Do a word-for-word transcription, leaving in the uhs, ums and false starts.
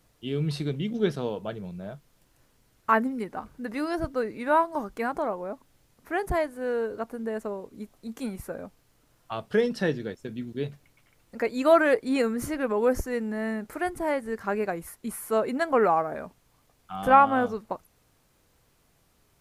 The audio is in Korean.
이 음식은 미국에서 많이 먹나요? 아닙니다. 근데 미국에서도 유명한 것 같긴 하더라고요. 프랜차이즈 같은 데서 있, 있긴 있어요. 아, 프랜차이즈가 있어요, 미국에? 그러니까 이거를 이 음식을 먹을 수 있는 프랜차이즈 가게가 있, 있어 있는 걸로 알아요. 아, 드라마에도 막